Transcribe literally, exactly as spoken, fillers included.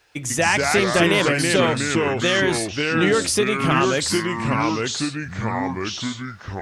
Exact, exact same, same dynamic. dynamic. So, so there's so, New York City Comics. New York City Comics. City Comics. City Comics.